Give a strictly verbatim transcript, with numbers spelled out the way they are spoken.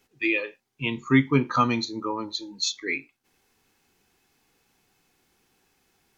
the uh, infrequent comings and goings in the street.